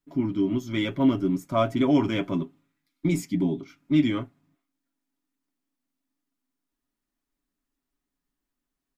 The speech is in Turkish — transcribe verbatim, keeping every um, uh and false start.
kurduğumuz ve yapamadığımız tatili orada yapalım. Mis gibi olur. Ne diyor?